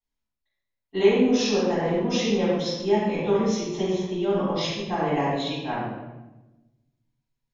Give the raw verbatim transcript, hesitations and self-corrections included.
Lehen usu eta limusina guztiak etorri zitzaizkion ospitalera bisitan.